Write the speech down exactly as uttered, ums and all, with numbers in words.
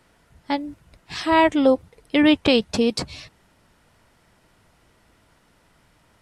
and had looked irritated.